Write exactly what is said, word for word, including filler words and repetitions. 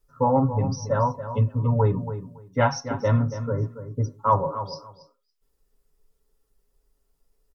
thrown himself into the wave just to demonstrate his powers.